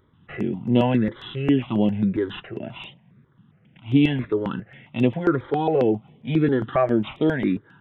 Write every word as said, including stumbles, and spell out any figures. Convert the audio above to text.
to, knowing that He is the one who gives to us. He is the one. And if we were to follow, even in Proverbs thirty,